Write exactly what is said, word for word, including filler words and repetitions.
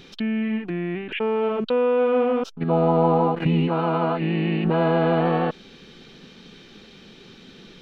Gloria in